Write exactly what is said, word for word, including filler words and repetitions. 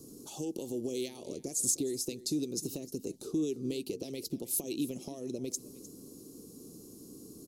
hope of a way out. Like, that's the scariest thing to them, is the fact that they could make it. That makes people fight even harder. That makes